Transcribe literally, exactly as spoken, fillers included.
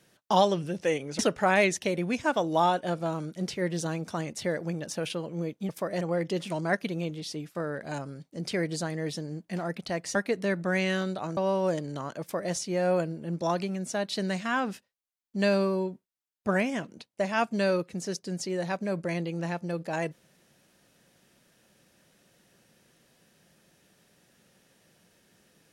all of the things. Surprise, Katie. We have a lot of um, interior design clients here at Wingnut Social. We, you know, for, and we're a digital marketing agency for um, interior designers and, and architects. Market their brand on and uh, for S E O and, and blogging and such. And they have no brand. They have no consistency. They have no branding. They have no guide.